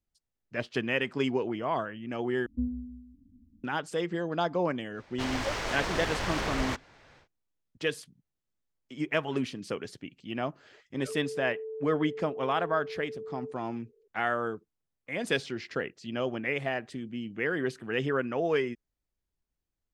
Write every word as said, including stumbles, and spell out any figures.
that's genetically what we are. You know, we're not safe here. We're not going there. We, and I think that just comes from just evolution, so to speak, you know, in a sense that where we come, a lot of our traits have come from our ancestors' traits, you know, when they had to be very risk averse. They hear a noise,